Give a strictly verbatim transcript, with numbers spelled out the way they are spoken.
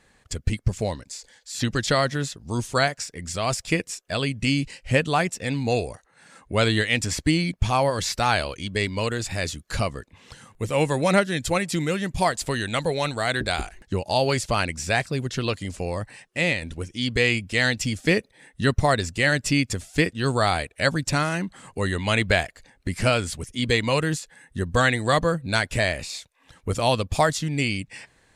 to peak performance. Superchargers, roof racks, exhaust kits, L E D headlights, and more. Whether you're into speed, power, or style, eBay Motors has you covered. With over one hundred twenty-two million parts for your number one ride or die, you'll always find exactly what you're looking for. And with eBay Guarantee Fit, your part is guaranteed to fit your ride every time or your money back. Because with eBay Motors, you're burning rubber, not cash. With all the parts you need